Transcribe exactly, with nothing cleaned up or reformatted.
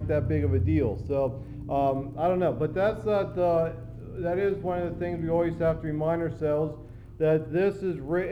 that big of a deal. So um, I don't know, but that's that. Uh, that is one of the things we always have to remind ourselves, that this is written.